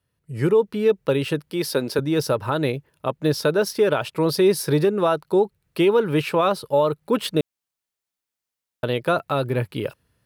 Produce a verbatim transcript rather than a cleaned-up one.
यूरोपीय परिषद की संसदीय सभा ने अपने सदस्य राष्ट्रों से सृजनवाद को केवल विश्वास और कुछ नहीं का आग्रह किया।